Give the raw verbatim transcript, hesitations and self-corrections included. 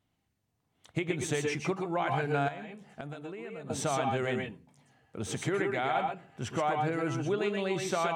Higgins said she couldn't write her name and that Learmonth signed her in, but a security guard described her as willingly signing